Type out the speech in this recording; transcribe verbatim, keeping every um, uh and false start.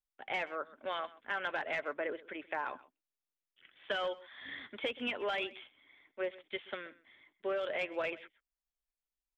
ever. Well, I don't know about ever, but it was pretty foul. So I'm taking it light with just some boiled egg whites,